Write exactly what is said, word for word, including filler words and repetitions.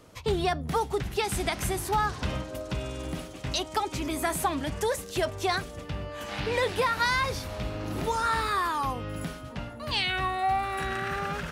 Il y a beaucoup de pièces et d'accessoires. Et quand tu les assembles tous, tu obtiens le garage. Waouh!